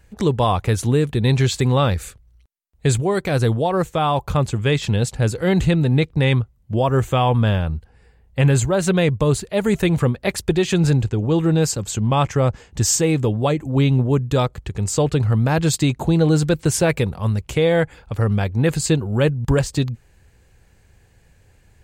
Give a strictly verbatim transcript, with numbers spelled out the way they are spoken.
Lubbock has lived an interesting life. His work as a waterfowl conservationist has earned him the nickname Waterfowl Man, and his resume boasts everything from expeditions into the wilderness of Sumatra to save the white-winged wood duck to consulting Her Majesty Queen Elizabeth the Second on the care of her magnificent red-breasted